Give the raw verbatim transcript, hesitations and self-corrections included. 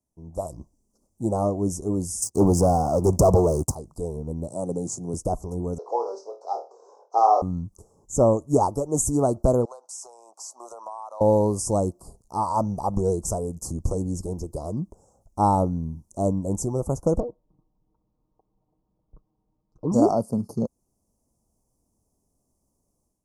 then. You know, it was it was it was uh, like a double A type game, and the animation was definitely where the corners were cut. Um, so yeah, getting to see like better lip sync, smoother models, like uh, I'm I'm really excited to play these games again, um, and and see them with a fresh coat of paint. Yeah, I think. Yeah.